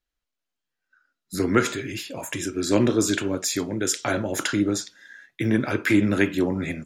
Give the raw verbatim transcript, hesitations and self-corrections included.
So möchte ich auf diese besondere Situation des Almauftriebes in den alpinen Regionen hinweisen.